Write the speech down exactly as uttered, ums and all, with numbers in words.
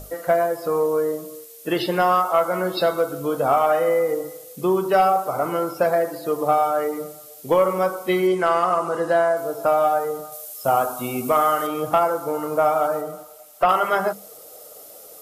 देखै सोए, तृष्णा अगन शब्द बुझाए, दूजा भरम सहज सुभाए, गुरमति नाम हृदय बसाए, साची बाणी हर गुण गाए। तन मह